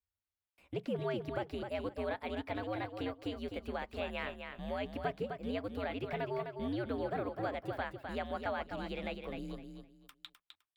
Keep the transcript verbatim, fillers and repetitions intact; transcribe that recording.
Niki Mwai Kibaki egutura aririkanagwo na kĩyo kĩgiĩ ũteti wa Kenya. Mwai Kibaki nĩ egutura aririkanagwo nĩ ũndũ wa ũgarũrũku wa gatiba ya mwaka wa ngiri igĩrĩ na ikũmi.